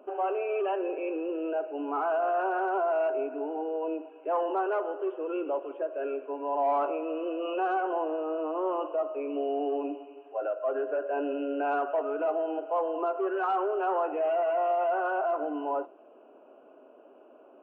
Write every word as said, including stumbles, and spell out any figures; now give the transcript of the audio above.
قليلا إنكم عائدون يوم نبطش البطشة الكبرى إنا منتقمون ولقد فتنا قبلهم قوم فرعون وجاءهم